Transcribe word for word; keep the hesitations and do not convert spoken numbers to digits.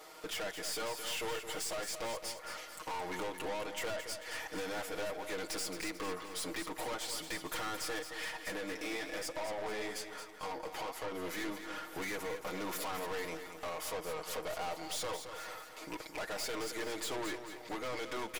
The track itself, short, concise thoughts. Um, we go through all the tracks, and then after that we'll get into some deeper, some deeper questions, some deeper content, and in the end, as always, um, upon further review, we give a, a new final rating uh, for the for the album. So, like I said, let's get into it. We're gonna do